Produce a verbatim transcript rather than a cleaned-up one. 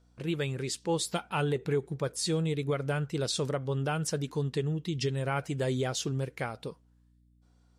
arriva in risposta alle preoccupazioni riguardanti la sovrabbondanza di contenuti generati da I A sul mercato.